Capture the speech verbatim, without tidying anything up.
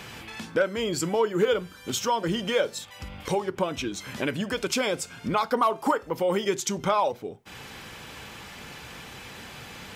That means the more you hit him, the stronger he gets. Pull your punches, and if you get the chance, knock him out quick before he gets too powerful.